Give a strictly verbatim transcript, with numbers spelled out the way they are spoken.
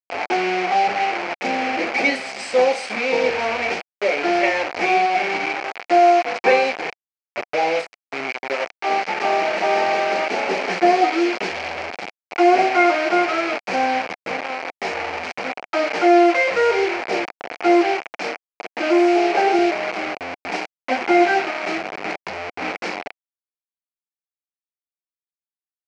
Your kiss is so sweet, honey, they can't be. Baby, I wanna see you.